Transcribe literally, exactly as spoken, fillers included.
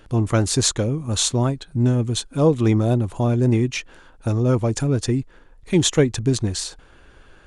Don Francisco, a slight, nervous, elderly man of high lineage and low vitality, came straight to business.